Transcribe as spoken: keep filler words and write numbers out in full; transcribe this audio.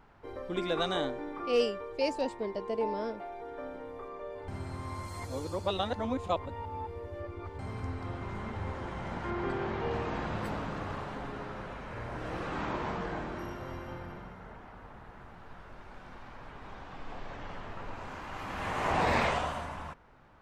குளிக்கல தானே? ஏய் face wash பண்ணிட்ட தெரியுமா? ஒரு ரூபாய் தானே ரொம்ப ஷாப்.